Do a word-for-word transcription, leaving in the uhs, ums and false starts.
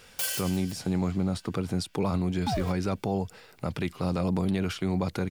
ktorom nikdy sa nemôžeme na sto percent spoľahnúť, že si ho aj zapol napríklad, alebo nedošli mu baterky.